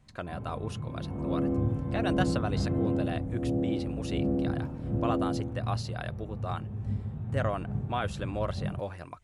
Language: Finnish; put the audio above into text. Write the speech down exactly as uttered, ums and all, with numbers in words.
skaneataan uskovaiset nuoret. Käydään tässä välissä kuuntelee yksi biisi musiikkia ja palataan sitten asiaan ja puhutaan Teron Maysle Morsian ohjelma.